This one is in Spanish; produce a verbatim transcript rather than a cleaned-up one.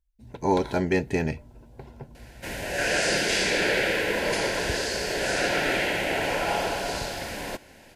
O también tiene.